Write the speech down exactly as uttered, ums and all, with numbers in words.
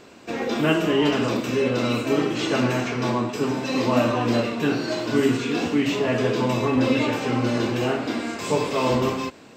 Mən yenə də bu işləmə həkim olan bütün mübarizələr, bütün bu işlərdə olan hörmətlə təşəkkür edirəm. Çox sağ olun.